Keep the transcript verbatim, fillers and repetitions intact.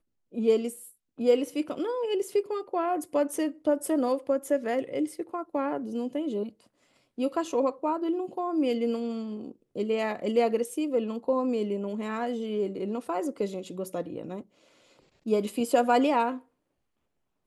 E eles, e eles ficam, não, eles ficam acuados, pode ser, pode ser novo, pode ser velho, eles ficam acuados, não tem jeito. E o cachorro acuado, ele não come, ele não, ele é, ele é agressivo, ele não come, ele não reage, ele, ele não faz o que a gente gostaria, né? E é difícil avaliar.